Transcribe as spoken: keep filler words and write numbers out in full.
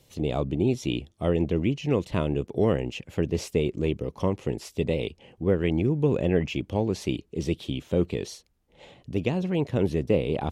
Anthony Albanese are in the regional town of Orange for the State Labour Conference today, where renewable energy policy is a key focus. The gathering comes a day after